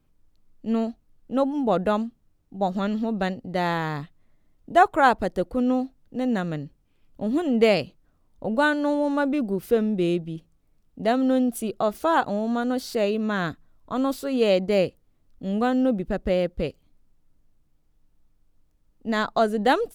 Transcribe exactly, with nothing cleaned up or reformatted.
no no mbɔdɔm bɔ hɔn ho ban daa. Da koro a pataku no ne nam no, ohun dɛ oguan no nwoma bi gu fam baabi. Dɛm no nti ɔfaa nwoma no hyɛe ma ɔno so yɛɛ dɛ nguan no bi pɛpɛɛpɛ. Na ɔdze dɛm